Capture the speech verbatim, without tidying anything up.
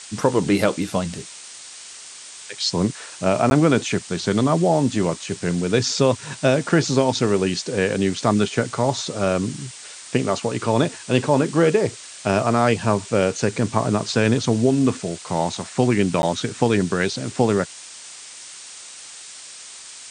and probably help you find it. Excellent. Uh, and I'm going to chip this in, and I warned you I'd chip in with this. So uh, Chris has also released a, a new standards check course. Um, I think that's what you're calling it. And you're calling it Grade A. Uh, and I have uh, taken part in that, saying it's a wonderful course. I fully endorse it, fully embrace it, and fully recommend